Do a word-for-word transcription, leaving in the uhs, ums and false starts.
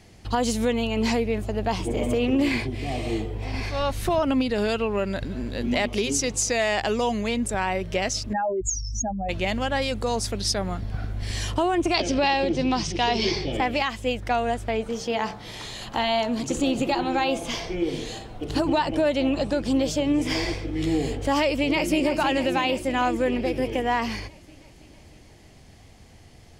I was just running and hoping for the best, it seemed. For four hundred meter hurdle run, at least, it's uh, a long winter, I guess. Now it's summer again. What are your goals for the summer? I want to get to Worlds in Moscow. It's every athlete's goal, I suppose, this year. Um, I just need to get on my race, put work good in good conditions. So hopefully next week I've got another race and I'll run a bit quicker there.